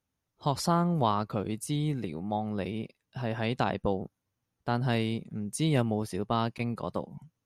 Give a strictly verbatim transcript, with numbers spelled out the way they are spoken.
學生話佢知瞭望里係喺大埔，但係唔知有冇小巴經嗰度